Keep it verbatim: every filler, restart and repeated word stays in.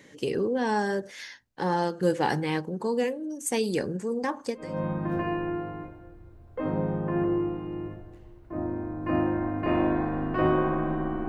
kiểu ờ, ờ, người vợ nào cũng cố gắng xây dựng vun đắp cho tình.